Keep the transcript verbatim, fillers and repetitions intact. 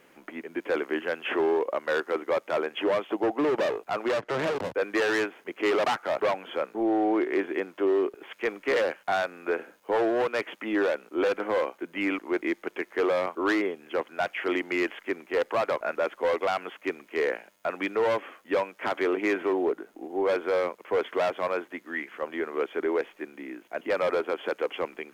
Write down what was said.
compete in the television show America's Got Talent. She wants to go global, and we have to help her. Then there is Michaela Backer-Brownson, who is into skincare, and her own experience led her to deal with a particular range of naturally made skincare products, and that's called Glam Skincare. And we know of young Cavill Hazelwood, who has a first-class honors degree from the University of West Indies, and he and others have set up something